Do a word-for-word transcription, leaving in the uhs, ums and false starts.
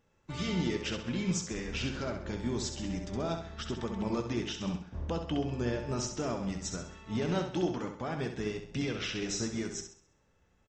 Евгения Чаплінская, жыхарка вёскі Літва, што пад Маладэчнам, патомная настаўніца. Яна добра памятае першыя савецкія